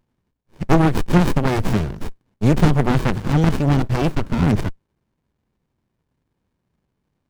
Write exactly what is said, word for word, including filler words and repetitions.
It works just the way it is. You tell Progressive how much you want to pay for car insurance.